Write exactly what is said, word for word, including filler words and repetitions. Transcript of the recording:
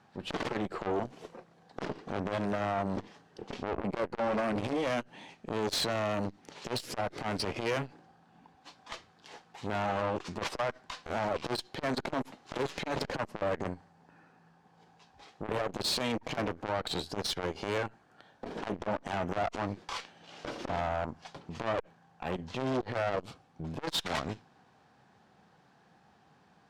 which is pretty cool. And then um, what we got going on here is um, this flat panzer here. Now the flat, uh, this Panzer this Panzerkampfwagen, we have the same kind of box as this right here. I don't have that one, um, but I do have this one,